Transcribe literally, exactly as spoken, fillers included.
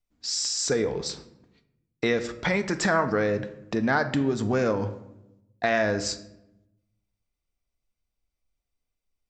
sales. If Paint the Town Red did not do as well as